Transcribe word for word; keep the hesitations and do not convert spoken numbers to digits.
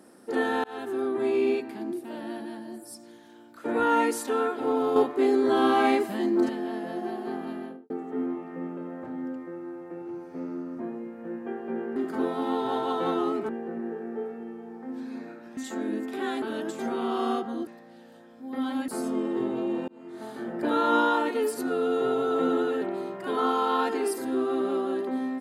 Ever we confess Christ our hope in life and death. Call truth cannot trouble one soul. God is good.